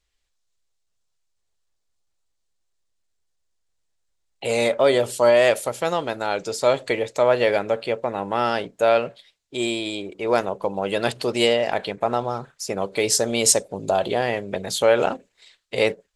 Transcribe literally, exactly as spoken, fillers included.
Eh, oye, fue, fue fenomenal. Tú sabes que yo estaba llegando aquí a Panamá y tal. Y, y bueno, como yo no estudié aquí en Panamá, sino que hice mi secundaria en Venezuela, eh,